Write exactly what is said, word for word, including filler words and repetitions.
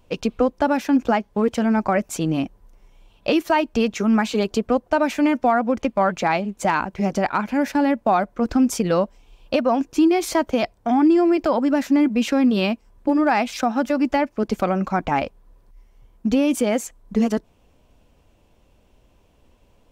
একটি প্রত্যাবাসন ফ্লাইট পরিচালনা করে চীনে। এই ফ্লাইটটি জুন মাসের একটি প্রত্যাবাসনের পরবর্তী পর্যায়, যা দুই হাজার আঠারো সালের পর প্রথম ছিল এবং চীনের সাথে অনিয়মিত অভিবাসনের বিষয় নিয়ে পুনরায় সহযোগিতার প্রতিফলন ঘটায়। ডিএইচএস দুই হাজার